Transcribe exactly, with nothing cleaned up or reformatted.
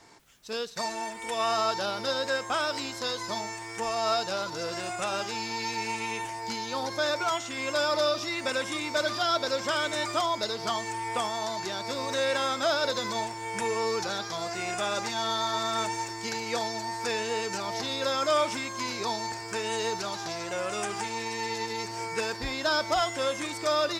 Ce sont trois dames de Paris, ce sont trois dames de Paris qui ont fait blanchir leur logis. Belle J, belle Jean, belle Jeanne et tant belle Jean, tant bien tourné la meule de mon moulin quand il va bien. Qui ont fait blanchir leur logis, qui ont fait blanchir leur logis. Depuis la porte jusqu'au lit,